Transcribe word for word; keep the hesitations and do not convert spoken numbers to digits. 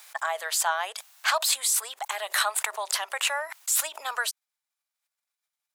either side helps you sleep at a comfortable temperature. Sleep Number's